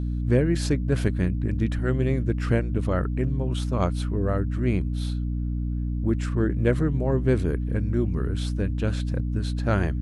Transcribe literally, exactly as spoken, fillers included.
very significant in determining the trend of our inmost thoughts were our dreams, which were never more vivid and numerous than just at this time.